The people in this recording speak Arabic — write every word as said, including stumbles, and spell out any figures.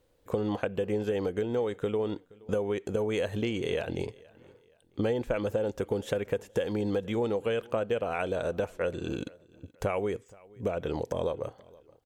يكونون محددين زي ما قلنا ويكونون ذوي ذوي أهلية. يعني ما ينفع مثلا تكون شركة التأمين مديونة وغير قادرة على دفع التعويض بعد المطالبة.